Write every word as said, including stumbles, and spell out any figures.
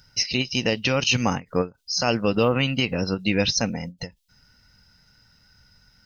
scritti da George Michael, salvo dove indicato diversamente.